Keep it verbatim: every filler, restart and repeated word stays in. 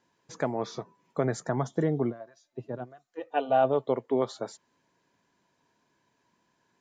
Escamoso, con escamas triangulares ligeramente alado-tortuosas.